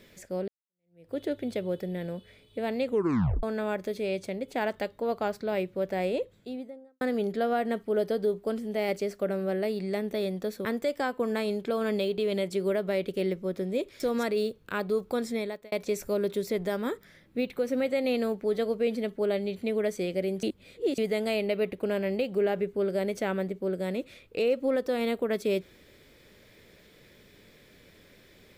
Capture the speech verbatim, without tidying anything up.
తీసుకోవాలి మీకు చూపించబోతున్నాను. ఇవన్నీ కూడా ఉన్న వాటితో చేయొచ్చండి, చాలా తక్కువ కాస్ట్లో అయిపోతాయి. ఈ విధంగా మనం ఇంట్లో వాడిన పూలతో ధూపకోన్స్ తయారు చేసుకోవడం వల్ల ఇల్లంతా ఎంతో, అంతేకాకుండా ఇంట్లో ఉన్న నెగిటివ్ ఎనర్జీ కూడా బయటికి వెళ్ళిపోతుంది. సో మరి ఆ ధూపకోన్స్ ఎలా తయారు చేసుకోవాలో చూసేద్దామా. వీటి కోసమైతే నేను పూజకు ఉపయోగించిన పూలన్నింటినీ కూడా సేకరించి ఈ విధంగా ఎండబెట్టుకున్నానండి. గులాబీ పూలు కానీ చామంతి పూలు కానీ ఏ పూలతో అయినా కూడా చే